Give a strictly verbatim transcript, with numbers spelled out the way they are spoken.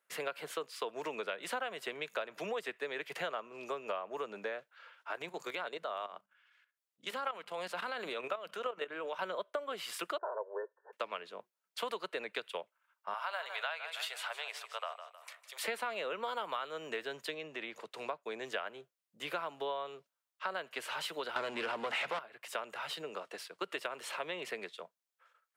생각했었어 물은 거잖아. 이 사람이 죄입니까? 아니면 부모의 죄 때문에 이렇게 태어난 건가 물었는데 아니고 그게 아니다. 이 사람을 통해서 하나님의 영광을 드러내려고 하는 어떤 것이 있을 거다라고 했단 말이죠. 저도 그때 느꼈죠. 아, 하나님이 나에게 주신 사명이 있을 거다. 지금 세상에 얼마나 많은 내전증인들이 고통받고 있는지 아니? 네가 한번 하나님께서 하시고자 하는 일을 한번 해봐. 이렇게 저한테 하시는 것 같았어요. 그때 저한테 사명이 생겼죠.